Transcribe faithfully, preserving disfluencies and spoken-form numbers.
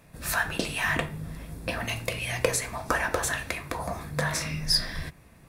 familiar. Es una actividad que hacemos para pasar tiempo juntas. Eso.